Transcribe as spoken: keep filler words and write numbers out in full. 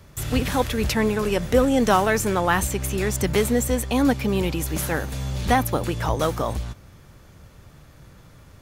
We've helped return nearly a billion dollars in the last six years to businesses and the communities we serve. That's what we call local.